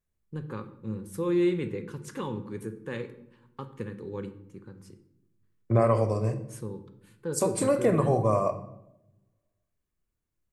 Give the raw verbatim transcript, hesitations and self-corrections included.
なんか、うん、そういう意味で価値観は僕絶対合ってないと終わりっていう感じ。なるほどね。そう。だからちょっとそっちの意見の逆にね、方が